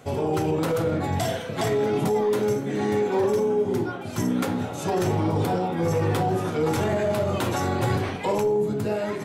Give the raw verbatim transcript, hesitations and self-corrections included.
Zonder honger of geweld, over tijd